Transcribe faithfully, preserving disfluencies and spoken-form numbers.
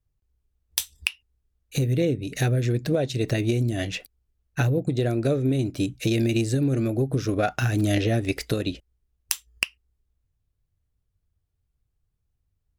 Ebiro ebi abajubi tibakireta byenyanja ahabw'okugira ngu gavumenti eyemereize omurimo gw'okujuba aha nyanja ya Victoria.